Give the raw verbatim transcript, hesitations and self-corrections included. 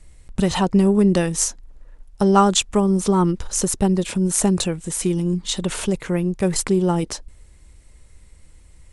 but it had no windows. A large bronze lamp suspended from the centre of the ceiling shed a flickering, ghostly light.